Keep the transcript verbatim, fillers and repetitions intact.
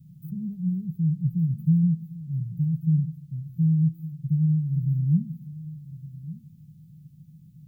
Think about me if you're, if you're a teen, I adopted uh, her daughter as my own.